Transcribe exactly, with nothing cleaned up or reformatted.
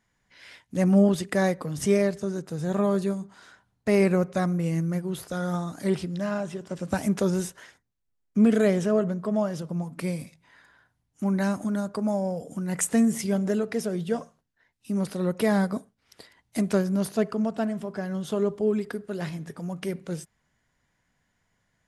de música, de conciertos, de todo ese rollo, pero también me gusta el gimnasio, ta, ta, ta. Entonces, mis redes se vuelven como eso, como que una, una, como una extensión de lo que soy yo y mostrar lo que hago. Entonces no estoy como tan enfocada en un solo público y pues la gente como que pues